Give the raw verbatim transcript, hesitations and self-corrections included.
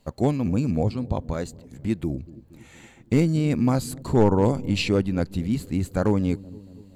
так он мы можем попасть в беду. Энни Маскоро, еще один активист и сторонник